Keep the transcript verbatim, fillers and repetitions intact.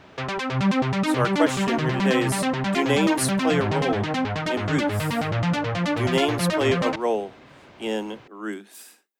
So our question here today is, do names play a role in Ruth? Do names play a role in Ruth?